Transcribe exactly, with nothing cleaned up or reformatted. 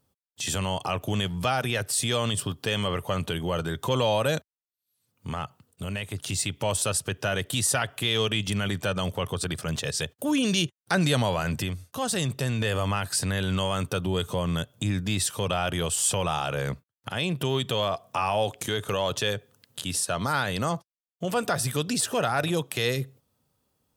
Ci sono alcune variazioni sul tema per quanto riguarda il colore, ma non è che ci si possa aspettare chissà che originalità da un qualcosa di francese. Quindi andiamo avanti. Cosa intendeva Max nel novantadue con il disco orario solare? A intuito, a, a occhio e croce, chissà mai, no? Un fantastico disco orario che